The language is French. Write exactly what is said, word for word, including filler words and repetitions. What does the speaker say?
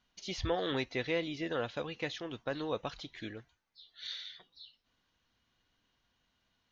Des investissements ont été réalisés dans la fabrication de panneaux à particules.